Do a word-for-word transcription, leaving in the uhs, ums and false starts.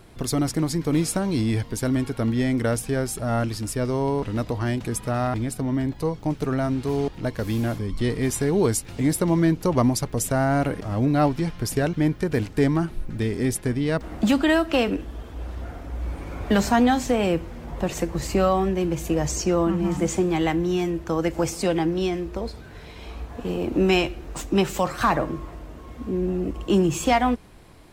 Personas que nos sintonizan y especialmente también gracias al licenciado Renato Jaén, que está en este momento controlando la cabina de Y S U S. En este momento vamos a pasar a un audio especialmente del tema de este día. Yo creo que los años de persecución, de investigaciones, uh-huh. de señalamiento, de cuestionamientos, eh, me, me forjaron, mm, iniciaron